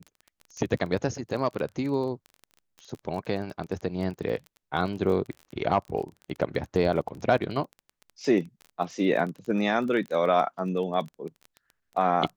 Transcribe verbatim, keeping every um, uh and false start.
si te cambiaste el sistema operativo, supongo que antes tenía entre Android y Apple y cambiaste a lo contrario, ¿no? Sí, así, antes tenía Android, ahora ando en Apple. Uh,